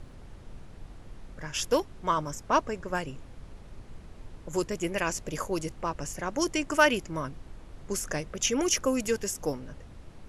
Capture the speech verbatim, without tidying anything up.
Про что мама с папой говорили. Вот один раз приходит папа с работы и говорит маме: пускай почемучка уйдет из комнаты.